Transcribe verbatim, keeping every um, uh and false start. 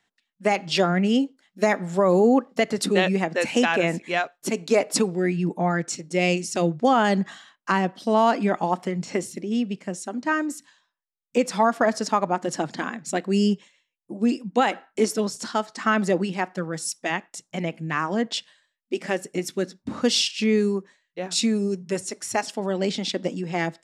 that journey, that road that the two that, of you have taken status, yep. to get to where you are today. So one, I applaud your authenticity, because sometimes it's hard for us to talk about the tough times. Like we, we, but it's those tough times that we have to respect and acknowledge, because it's what's pushed you yeah. to the successful relationship that you have